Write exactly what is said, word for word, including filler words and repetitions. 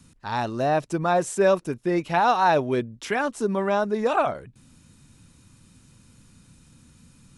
I laughed to myself to think how I would trounce him around the yard.